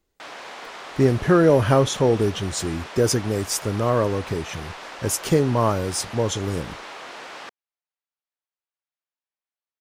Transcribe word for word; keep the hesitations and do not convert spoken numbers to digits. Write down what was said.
The Imperial Household Agency designates the Nara location as King Ma's mausoleum.